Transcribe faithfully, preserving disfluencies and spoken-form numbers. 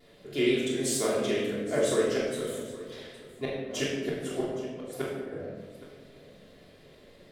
gave to his son Jacob, or sorry, Joseph. Now Jacob